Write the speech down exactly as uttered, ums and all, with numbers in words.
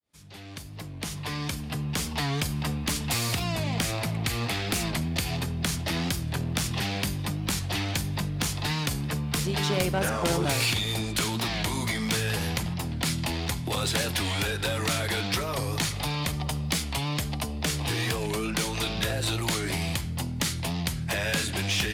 D J Buzz Promo. Into the boogeyman, was have to let that rocket drop. The old on the desert way has been shaken.